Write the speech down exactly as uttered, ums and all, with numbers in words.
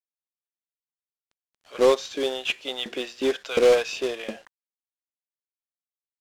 Родственнички, не пизди, вторая серия.